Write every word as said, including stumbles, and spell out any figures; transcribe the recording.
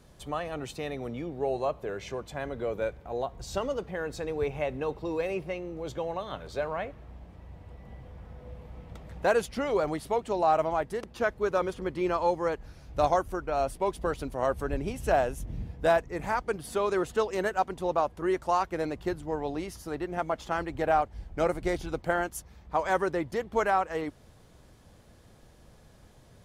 It's my understanding when you rolled up there a short time ago that a lot, some of the parents anyway had no clue anything was going on. Is that right? That is true, and we spoke to a lot of them. I did check with uh, Mister Medina over at the Hartford uh, spokesperson for Hartford, and he says that it happened so they were still in it up until about three o'clock, and then the kids were released, so they didn't have much time to get out notification to the parents. However, they did put out a